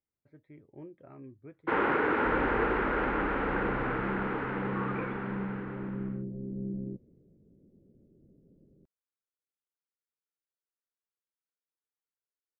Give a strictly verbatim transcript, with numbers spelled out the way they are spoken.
und am British